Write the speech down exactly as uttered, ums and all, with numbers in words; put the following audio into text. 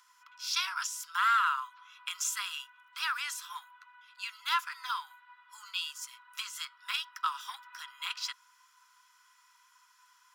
Share a smile and say, there is hope. You never know who needs it. Visit Make a Hope Connection.